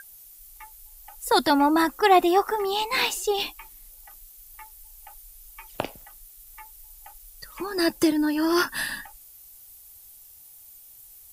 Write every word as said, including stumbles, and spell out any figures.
外も真っ暗でよく見えないし。どうなってるのよ。